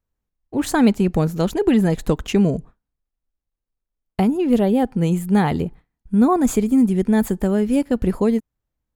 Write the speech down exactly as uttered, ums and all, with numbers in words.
Уж сами-то японцы должны были знать, что к чему. Они, вероятно, и знали, но на середину девятнадцатого века приходит